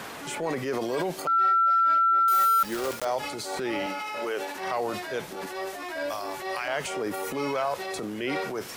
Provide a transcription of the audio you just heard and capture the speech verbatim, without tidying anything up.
Just want to give a little you're about to see with Howard Pittman. Uh, I actually flew out to meet with